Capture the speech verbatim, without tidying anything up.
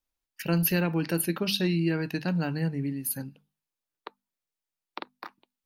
Frantziara bueltatzeko sei hilabetetan lanean ibili zen.